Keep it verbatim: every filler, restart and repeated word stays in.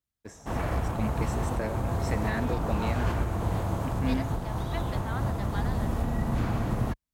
pues, es como que se está cenando, comiendo. Mira, si ya empezamos a llamar a la